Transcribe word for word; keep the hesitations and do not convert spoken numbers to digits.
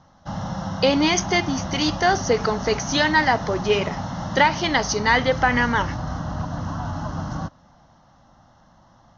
En este distrito se confecciona la pollera, traje nacional de Panamá.